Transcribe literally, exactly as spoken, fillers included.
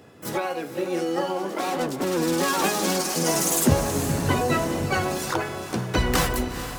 Rather be alone, rather be alone.